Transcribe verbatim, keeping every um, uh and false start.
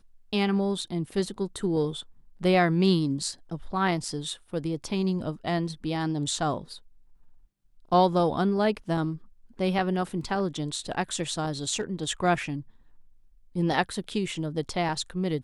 animals, and physical tools. They are means, appliances for the attaining of ends beyond themselves. Although unlike them, they have enough intelligence to exercise a certain discretion in the execution of the task committed